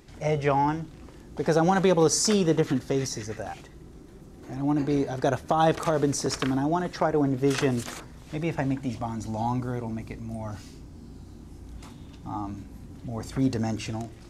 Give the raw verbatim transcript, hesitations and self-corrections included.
edge on, because I want to be able to see the different faces of that. And I want to be, I've got a five carbon system, and I want to try to envision, maybe if I make these bonds longer, it'll make it more, um, more three-dimensional.